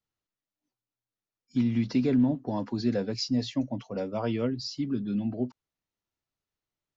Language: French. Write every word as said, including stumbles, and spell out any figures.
Il lutte également pour imposer la vaccination contre la variole, cible de nombreux projets.